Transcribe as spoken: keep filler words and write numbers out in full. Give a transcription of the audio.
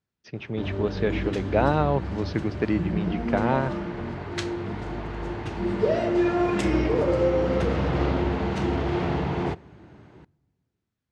recentemente que você achou legal, que você gostaria de me indicar?